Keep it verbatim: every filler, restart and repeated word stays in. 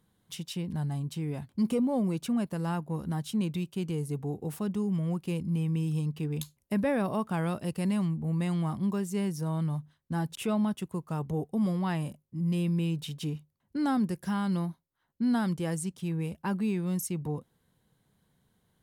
ọchịchị na Naịjirịa. Nkem Onwe, Chinwetalagwu na Chinedu Ikedieze bụ ụfọdụ ụmụ nwoke na-eme ihe nkiri. Ebere Ọkara, Ekene Umenwa, Ngozi Ezeọnụ na Chioma Chukwuka bụ ụmụ nwaanyị na-eme ejije. Nnamdi Kanu, Nnamdi Azikiwe, Agụiyi Ironsi bụ